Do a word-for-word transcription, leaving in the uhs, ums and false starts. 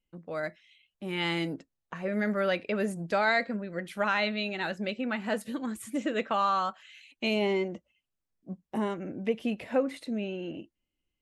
before. And I remember like it was dark and we were driving and I was making my husband listen to the call, and um, Vicki coached me